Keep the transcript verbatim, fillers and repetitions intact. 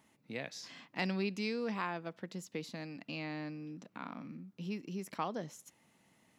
Yes. And we do have a participation, and um, he he's called us